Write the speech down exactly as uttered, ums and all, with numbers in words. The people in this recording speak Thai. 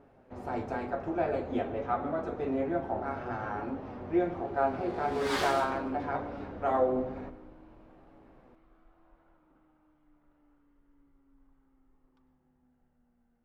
ใส่ใจกับทุกรายละเอียดเลยครับไม่ว่าจะเป็นในเรื่องของอาหารเรื่องของการให้การบริการนะครับเรา